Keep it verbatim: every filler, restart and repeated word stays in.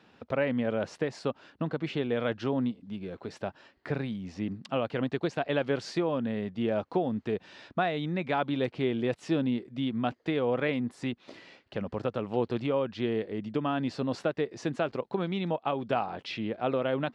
Premier stesso non capisce le ragioni di questa crisi. Allora, chiaramente questa è la versione di Conte, ma è innegabile che le azioni di Matteo Renzi, che hanno portato al voto di oggi e di domani, sono state senz'altro come minimo audaci. Allora, è una